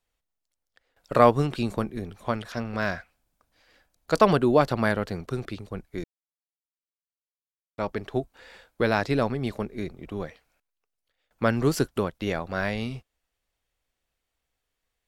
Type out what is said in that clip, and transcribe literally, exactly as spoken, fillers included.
เราพึ่งพิงคนอื่นค่อนข้างมากก็ต้องมาดูว่าทำไมเราถึงพึ่งพิงคนอื่นเราเป็นทุกข์เวลาที่เราไม่มีคนอื่นอยู่ด้วยมันรู้สึกโดดเดี่ยวไหม